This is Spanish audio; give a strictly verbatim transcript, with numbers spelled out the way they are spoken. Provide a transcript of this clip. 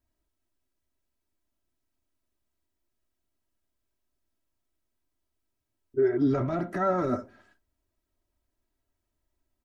Eh, La marca